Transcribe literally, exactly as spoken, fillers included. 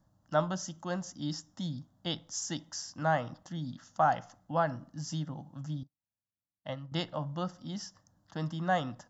Number sequence is T eight six nine three five one zero V and date of birth is twenty-ninth